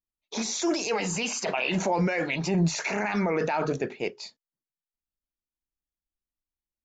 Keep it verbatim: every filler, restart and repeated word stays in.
He stood irresistibly for a moment and scrambled out of the pit.